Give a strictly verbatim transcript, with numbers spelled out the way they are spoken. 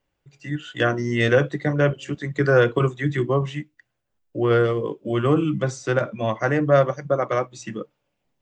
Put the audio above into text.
كتير يعني، لعبت كام لعبة شوتينج كده، كول اوف ديوتي وبابجي و... ولول. بس لا، ما هو حاليا بقى بحب العب العاب بي سي بقى.